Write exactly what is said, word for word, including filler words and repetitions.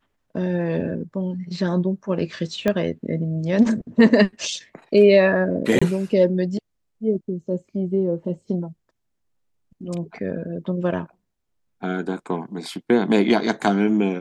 Euh, bon, j'ai un don pour l'écriture, elle, elle est mignonne. Et, euh, et Ok. donc, elle me dit que ça se lisait euh, facilement. Donc, euh, donc voilà. Euh, d'accord, mais super. Mais il y a, il y a quand même, euh,